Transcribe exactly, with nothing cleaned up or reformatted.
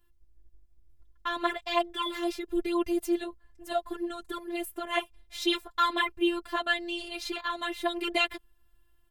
আমার একগাল হাসি ফুটে উঠেছিল যখন নতুন রেস্তোরাঁয় শেফ আমার প্রিয় খাবার নিয়ে এসে আমার সঙ্গে দেখা